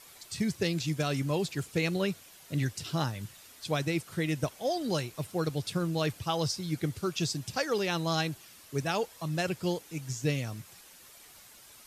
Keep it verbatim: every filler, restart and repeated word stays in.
two things you value most, your family and your time. That's why they've created the only affordable term life policy you can purchase entirely online without a medical exam.